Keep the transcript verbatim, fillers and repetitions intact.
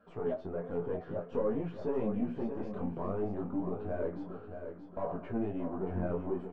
Yep. And that kind of thing. Yep. So are you saying you think this combine your Google Tags opportunity we're going to have with